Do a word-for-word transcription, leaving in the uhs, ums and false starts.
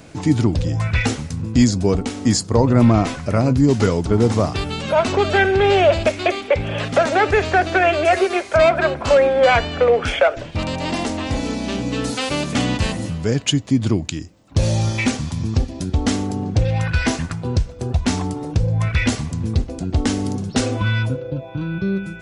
Ti drugi. Izbor iz programa Radio Beograda dva. Kako da ne? Pa znate što, to je jedini program koji ja slušam. Večiti drugi.